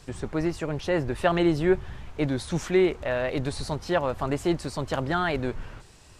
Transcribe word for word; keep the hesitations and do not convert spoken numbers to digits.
de se poser sur une chaise, de fermer les yeux et de souffler euh, et de se sentir, enfin d'essayer de se sentir bien et de